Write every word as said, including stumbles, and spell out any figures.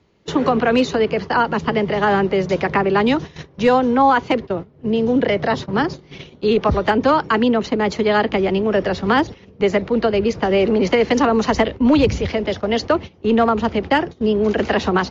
Es un compromiso de que va a estar entregada antes de que acabe el año. Yo no acepto ningún retraso más y, por lo tanto, a mí no se me ha hecho llegar que haya ningún retraso más. Desde el punto de vista del Ministerio de Defensa vamos a ser muy exigentes con esto y no vamos a aceptar ningún retraso más.